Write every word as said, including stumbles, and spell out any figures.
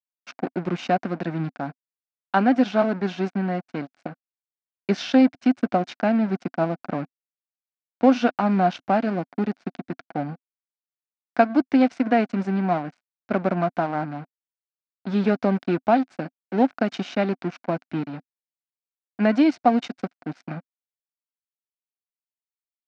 у брусчатого дровяника. Она держала безжизненное тельце. Из шеи птицы толчками вытекала кровь. Позже Анна ошпарила курицу кипятком. «Как будто я всегда этим занималась», — пробормотала она. Ее тонкие пальцы ловко очищали тушку от перьев. «Надеюсь, получится вкусно».